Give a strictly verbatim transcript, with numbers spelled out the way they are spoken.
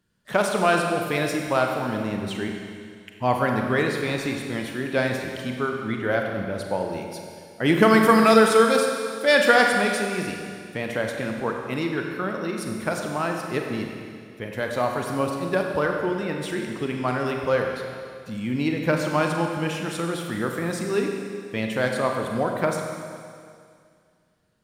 Customizable fantasy platform in the industry, offering the greatest fantasy experience for your dynasty, keeper, redraft, and best ball leagues. Are you coming from another service? Fantrax makes it easy. Fantrax can import any of your current leagues and customize if needed. Fantrax offers the most in-depth player pool in the industry, including minor league players. Do you need a customizable commissioner service for your fantasy league? Fantrax offers more custom...